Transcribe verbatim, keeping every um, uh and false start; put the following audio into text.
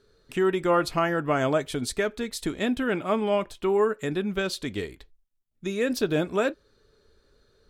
Security guards hired by election skeptics to enter an unlocked door and investigate. The incident led